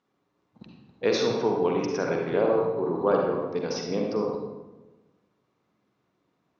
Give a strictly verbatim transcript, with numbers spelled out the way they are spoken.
Es un futbolista retirado uruguayo de nacimiento.